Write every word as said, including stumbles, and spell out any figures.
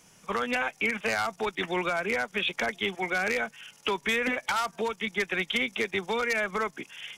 χρόνια ήρθε από τη Βουλγαρία, φυσικά και η Βουλγαρία το πήρε από την κεντρική και τη βόρεια Ευρώπη.